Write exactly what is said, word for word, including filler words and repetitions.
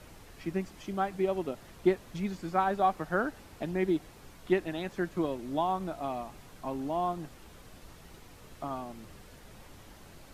She thinks she might be able to get Jesus' eyes off of her and maybe get an answer to a long, uh, a long, um,